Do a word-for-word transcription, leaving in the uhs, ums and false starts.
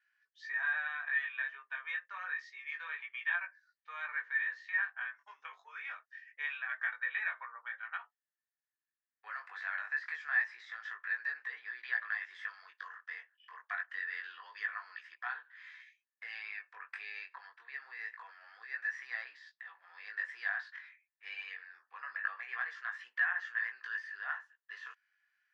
se ha, el ayuntamiento ha decidido eliminar toda referencia al mundo judío, en la cartelera por lo menos, ¿no? Bueno, pues la verdad es que es una decisión sorprendente, yo diría que una decisión muy torpe por parte del gobierno municipal, eh, porque como tú bien muy, como muy bien decíais, o como bien decías, eh, bueno, el mercado medieval es una cita, es un evento de ciudad, de esos